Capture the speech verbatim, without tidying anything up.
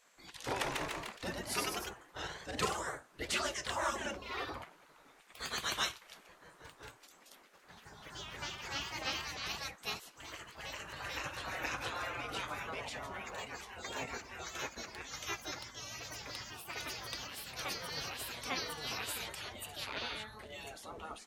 The door! Did you leave the door open? Wait, wait, wait. Yeah, sometimes.